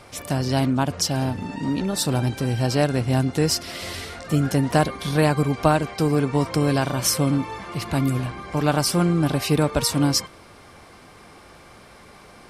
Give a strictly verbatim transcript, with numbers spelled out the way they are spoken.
Está ya en marcha, y no solamente desde ayer, desde antes, de intentar reagrupar todo el voto de la razón española. Por la razón me refiero a personas